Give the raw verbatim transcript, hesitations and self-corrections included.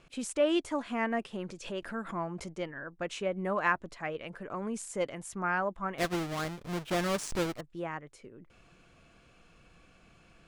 She stayed till Hannah came to take her home to dinner, but she had no appetite and could only sit and smile upon everyone in a general state of beatitude.